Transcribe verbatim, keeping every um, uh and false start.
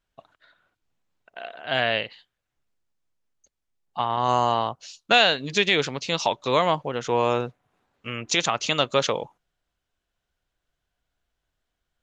哎啊，那你最近有什么听好歌吗？或者说，嗯，经常听的歌手？